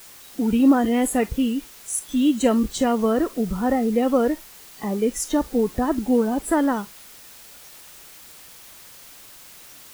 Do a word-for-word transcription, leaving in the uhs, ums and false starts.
उडी मारण्यासाठी स्की जंपच्या वर उभा राहिल्यावर ॲलेक्सच्या पोटात गोळाच आला.